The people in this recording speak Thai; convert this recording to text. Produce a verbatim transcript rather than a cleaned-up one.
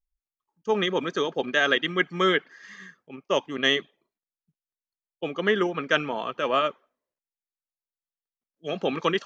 ช่วงนี้ผมรู้สึกว่าผมได้อะไรที่มืดๆผมตกอยู่ในผมก็ไม่รู้เหมือนกันหมอแต่ว่าผมว่าผมเป็นคนที่